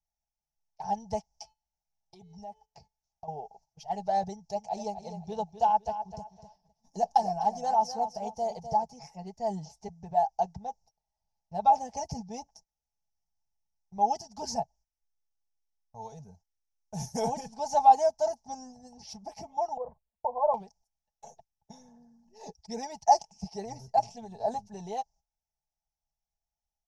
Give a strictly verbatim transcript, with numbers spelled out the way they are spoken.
عندك ابنك او مش عارف بقى بنتك ايا البيضه بتاعتك وت... لا انا اللي عندي بقى العصفوره بتاعتها بتاعتي خدتها الستيب بقى اجمد. لا بعد ما كانت البيض موتت جوزها. هو ايه ده؟ موتت جوزها بعدين طارت من الشباك المنور وهربت. كريمه قتل كريمه قتل من الالف للياء.